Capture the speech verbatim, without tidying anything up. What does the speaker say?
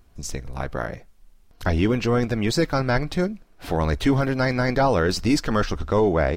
Licensing Library. Are you enjoying the music on Magnatune? For only two hundred ninety-nine dollars, these commercials could go away,